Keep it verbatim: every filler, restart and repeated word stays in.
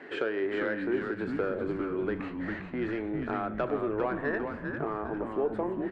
Show you here actually, so just a, a little bit of a lick using uh, doubles in the right hand uh, on the floor tom.